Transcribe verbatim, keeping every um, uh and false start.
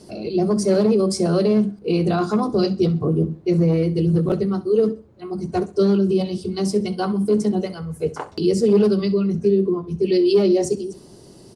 Eh, las boxeadoras y boxeadores eh, trabajamos todo el tiempo. Yo, desde de los deportes más duros, tenemos que estar todos los días en el gimnasio, tengamos fecha o no tengamos fecha. Y eso yo lo tomé como un estilo, como mi estilo de vida y hace quince